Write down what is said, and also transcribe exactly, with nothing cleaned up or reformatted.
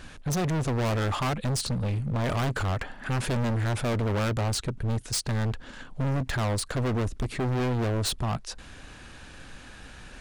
As I drew the water hot instantly, my eye caught, half in and half out of the wire basket beneath the stand, one of the towels covered with peculiar yellow spots.